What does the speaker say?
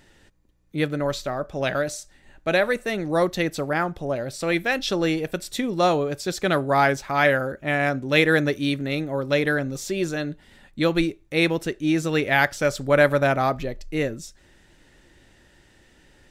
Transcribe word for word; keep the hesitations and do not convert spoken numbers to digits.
You have the North Star, Polaris, but everything rotates around Polaris. So eventually, if it's too low, it's just going to rise higher. And later in the evening or later in the season, you'll be able to easily access whatever that object is.